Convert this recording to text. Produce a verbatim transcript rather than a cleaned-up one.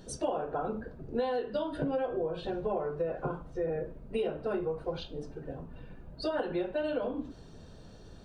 Sparbank, när de för några år sedan valde att eh, delta i vårt forskningsprogram, så arbetade de